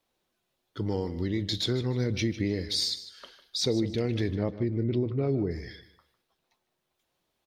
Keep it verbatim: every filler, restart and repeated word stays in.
Come on, we need to turn on our G P S, so we don't end up in the middle of nowhere.